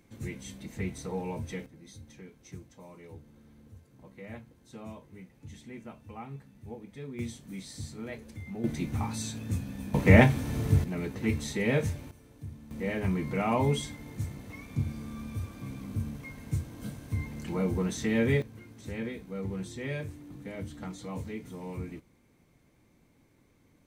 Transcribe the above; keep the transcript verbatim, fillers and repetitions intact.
which defeats the whole object of this tutorial. Okay, so we just leave that blank. What we do is we select multipass. Okay, and then we click save. Okay, then we browse to where we're going to save it. Save it where we're going to save. Okay, I'll just cancel out these because I already